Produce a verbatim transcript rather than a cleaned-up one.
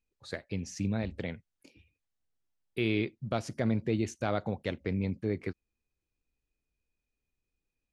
o sea, encima del tren. Eh, básicamente ella estaba como que al pendiente de que